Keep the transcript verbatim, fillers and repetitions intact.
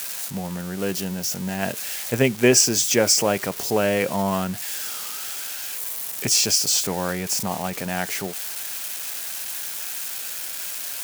Mormon religion, this and that. I think this is just like a play on, it's just a story. It's not like an actual